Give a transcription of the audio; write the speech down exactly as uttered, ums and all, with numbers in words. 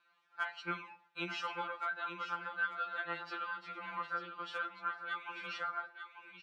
اکنون این شما رو قدم به قدم دادن اطلاعاتی رو مرتبط باشد نمون می شود.